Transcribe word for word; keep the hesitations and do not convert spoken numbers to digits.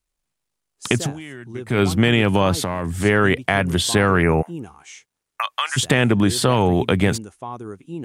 It's weird because many of us are very adversarial, understandably so, against